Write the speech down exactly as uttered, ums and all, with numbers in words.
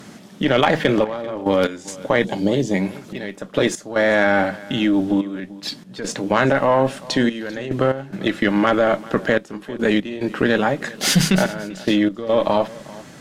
You know, life in Loala was quite amazing. You know, it's a place where you would just wander off to your neighbor if your mother prepared some food that you didn't really like. And so you go off